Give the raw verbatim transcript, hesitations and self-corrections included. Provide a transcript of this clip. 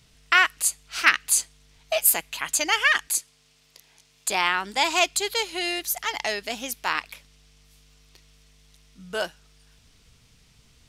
At hat. It's a cat in a hat. Down the head to the hooves and over his back. B.